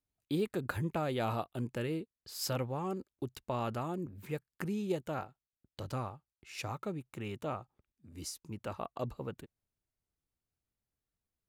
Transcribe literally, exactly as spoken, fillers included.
एकघण्टायाः अन्तरे सर्वान् उत्पादान् व्यक्रीयत तदा शाकविक्रेता विस्मितः अभवत्।